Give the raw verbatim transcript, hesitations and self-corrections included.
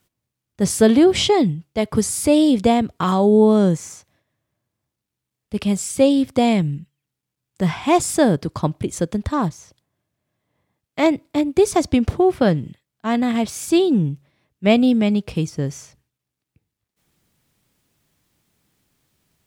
the solution that could save them hours. They can save them the hassle to complete certain tasks. And, and this has been proven, and I have seen many, many cases.